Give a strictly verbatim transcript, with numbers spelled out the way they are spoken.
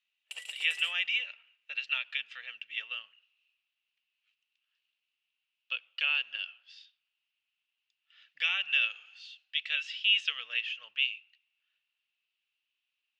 He has no idea that it's not good for him to be alone. But God knows. God knows because he's a relational being.